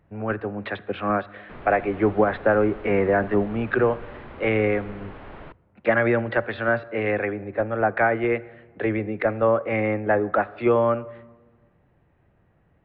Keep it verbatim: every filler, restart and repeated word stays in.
Han muerto muchas personas para que yo pueda estar hoy eh, delante de un micro, eh, que han habido muchas personas eh, reivindicando en la calle, reivindicando en la educación,